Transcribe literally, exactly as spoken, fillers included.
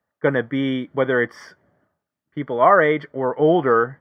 going to be, whether it's people our age or older,